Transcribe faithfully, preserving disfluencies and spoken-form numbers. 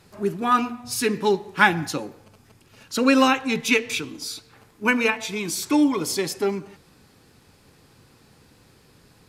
with one simple hand tool. So we're like the Egyptians. When we actually install a system,